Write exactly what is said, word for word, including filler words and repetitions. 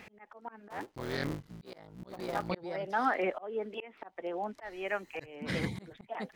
¿Cómo andan? Muy bien. Bien, muy bien, muy bien. Bueno, eh, hoy en día esa pregunta vieron que es crucial.